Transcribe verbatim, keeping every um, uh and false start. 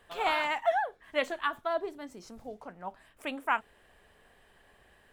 แค่เดี๋ยวชุด after พี่จะเป็นสีชมพูขนนกฟริ้งฟรัง